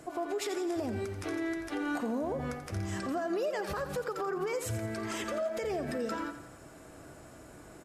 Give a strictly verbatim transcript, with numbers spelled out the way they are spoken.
Păpușă din lemn. Cum? Vă miră faptul că vorbesc? Nu trebuie.